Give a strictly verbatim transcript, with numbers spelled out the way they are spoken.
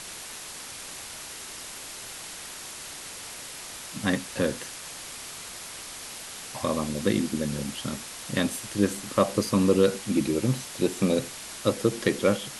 Ay- Evet. O alanla da ilgileniyorum şu an. Yani stres hafta sonları gidiyorum. Stresimi atıp tekrar